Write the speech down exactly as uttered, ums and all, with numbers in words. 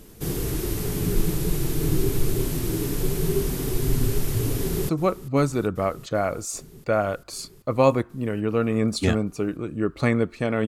So what was it about jazz that of all the, you know, you're learning Yeah. instruments or you're playing the piano,